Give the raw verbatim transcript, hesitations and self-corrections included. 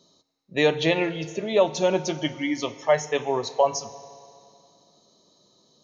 There are generally three alternative degrees of price level responsive.